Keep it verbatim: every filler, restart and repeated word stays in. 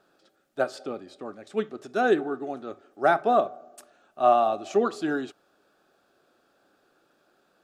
that study starting next week. But today we're going to wrap up uh, the short series